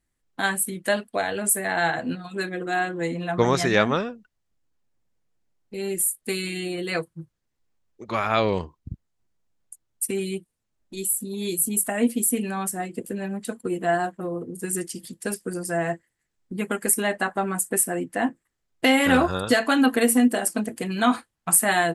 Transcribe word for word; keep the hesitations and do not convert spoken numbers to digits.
Así tal cual, o sea, no, de verdad, güey, en la ¿Cómo se mañana, llama? este, Leo, Guau. sí, y sí, sí está difícil, ¿no? O sea, hay que tener mucho cuidado desde chiquitos, pues, o sea, yo creo que es la etapa más pesadita, pero Ajá. ya cuando crecen te das cuenta que no, o sea,